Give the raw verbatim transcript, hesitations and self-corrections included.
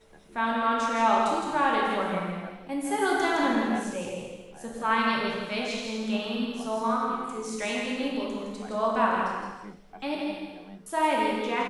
Found Montreal too crowded for him, and settled down in the estate, supplying it with fish and game so long as his strength enabled him to go about. And society of Jack